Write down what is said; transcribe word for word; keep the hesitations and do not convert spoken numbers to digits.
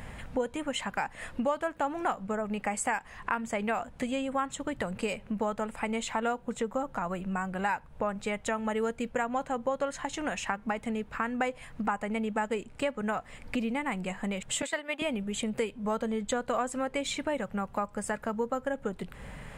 Botibu Shaka, Bodol Tomuno, Borogni Kaisa, Amsaino, Tuyawan Sukitonke, Bodol Fine Shalo, Kuchugo, Kawi, Mangalak, Ponche Chong Mariwati Pramota, Bodol Hashuno, Shak by Tani Pan by Batanani Bagi, Kebuno, Kirina Nanga Hane, social media ni Bishinte, Bodoni Joto Osmote, Shibai Rokno, Kokasarka Bubagra Protut.